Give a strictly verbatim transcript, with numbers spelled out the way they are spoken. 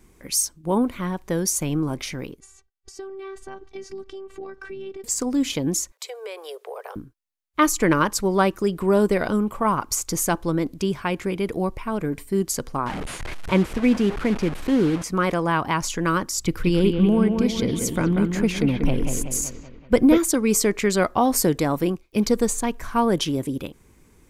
won't have those same luxuries. So NASA is looking for creative solutions to menu boredom. Astronauts will likely grow their own crops to supplement dehydrated or powdered food supplies. And three D printed foods might allow astronauts to create, create more, more dishes, dishes from, from nutritional pastes. pastes. But NASA researchers are also delving into the psychology of eating.